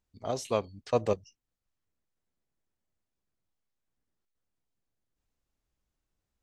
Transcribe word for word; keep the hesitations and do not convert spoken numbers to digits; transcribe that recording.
اصلا اتفضل.